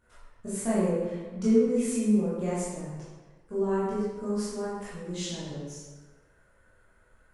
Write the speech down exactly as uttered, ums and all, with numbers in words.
The sail, dimly Seymour guessed at, glided ghost-like through the shadows.